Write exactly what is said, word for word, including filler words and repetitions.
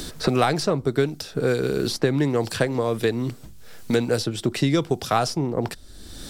sådan langsomt begyndt øh, stemningen omkring mig at vende. Men altså, hvis du kigger på pressen om